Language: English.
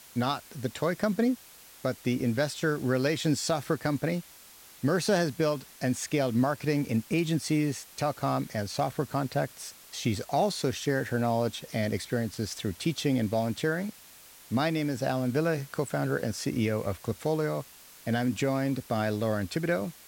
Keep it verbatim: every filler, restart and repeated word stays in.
not the toy company, but the investor relations software company. Marissa has built and scaled marketing in agencies, telecom, and software contexts. She's also shared her knowledge and experiences through teaching and volunteering. My name is Alan Villa, co-founder and C E O of Klipfolio, and I'm joined by Lauren Thibodeau,